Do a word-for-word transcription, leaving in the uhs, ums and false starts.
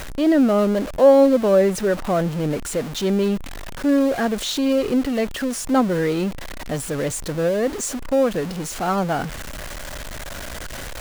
In a moment all the boys were upon him except Jimmy, who, out of sheer intellectual snobbery, as the rest averred, supported his father.